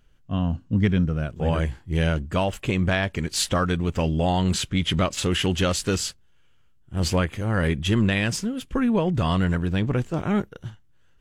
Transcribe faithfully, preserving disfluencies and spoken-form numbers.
Uh, we'll get into that later. Boy, yeah, golf came back, and it started with a long speech about social justice. I was like, all right, Jim Nantz, and it was pretty well done and everything, but I thought, I don't,